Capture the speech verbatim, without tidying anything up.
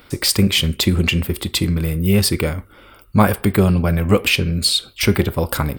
extinction two hundred fifty-two million years ago might have begun when eruptions triggered a volcanic